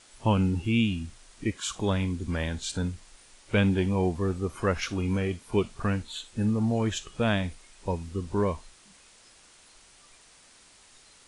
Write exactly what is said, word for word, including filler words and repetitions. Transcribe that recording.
"Hun-He!" exclaimed Manston, bending over the freshly made footprints in the moist bank of the brook.